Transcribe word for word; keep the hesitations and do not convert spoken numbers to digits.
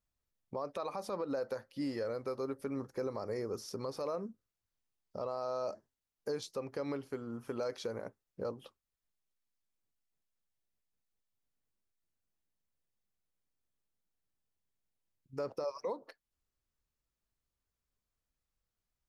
ما انت على حسب اللي هتحكيه، يعني انت هتقولي الفيلم بيتكلم عن ايه، بس مثلا انا قشطة مكمل في ال... في الاكشن يعني، يلا. ده بتاع ذا روك.